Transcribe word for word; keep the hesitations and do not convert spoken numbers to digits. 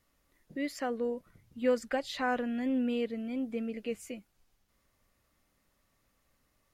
Үй салуу Йозгат шаарынын мэринин демилгеси.